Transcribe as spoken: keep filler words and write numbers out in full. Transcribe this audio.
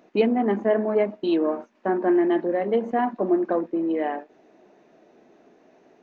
Tienden a ser muy activos, tanto en la naturaleza como en cautividad.